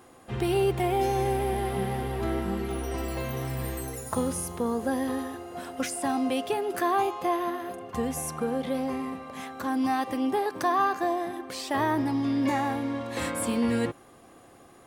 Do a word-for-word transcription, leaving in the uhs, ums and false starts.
Be there Құс болып ұшсам бекен қайта түс көріп қанатыңды қағып жанымнан сен